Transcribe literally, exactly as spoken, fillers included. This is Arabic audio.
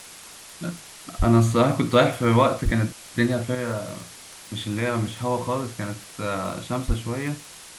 انا الصراحه كنت رايح في وقت كانت الدنيا فيها مش اللي هي مش هوا خالص، كانت آه، شمسة شويه.